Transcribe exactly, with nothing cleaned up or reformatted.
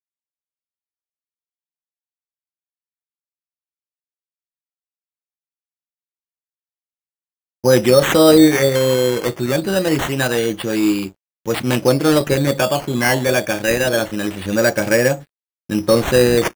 Pues yo soy eh, estudiante de medicina, de hecho, y pues me encuentro en lo que es mi etapa final de la carrera, de la finalización de la carrera. Entonces,